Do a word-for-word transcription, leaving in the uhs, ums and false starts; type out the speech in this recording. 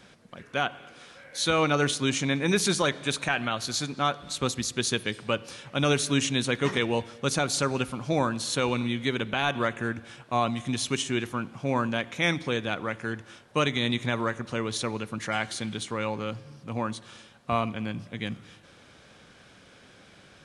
like that. So another solution, and, and this is like just cat and mouse, this is not supposed to be specific, but another solution is like, okay, well, let's have several different horns, so when you give it a bad record, um, you can just switch to a different horn that can play that record, but again, you can have a record player with several different tracks and destroy all the, the horns, um, and then again,